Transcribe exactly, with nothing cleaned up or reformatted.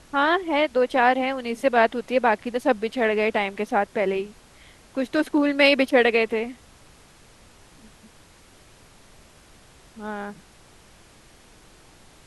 हाँ है, दो चार हैं, उन्हीं से बात होती है, बाकी तो सब बिछड़ गए टाइम के साथ पहले ही। कुछ तो स्कूल में ही बिछड़ गए थे। हाँ।